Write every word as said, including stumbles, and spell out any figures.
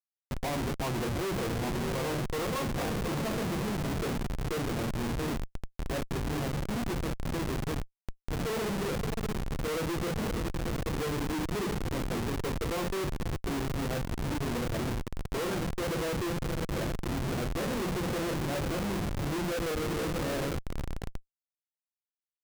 on the, on the border, on the border, for a long time, it's not going to be